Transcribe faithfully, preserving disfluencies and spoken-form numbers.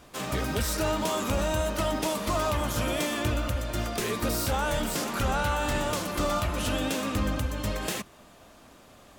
Мы с тобой в этом похожи, прикасаемся к краю кожи.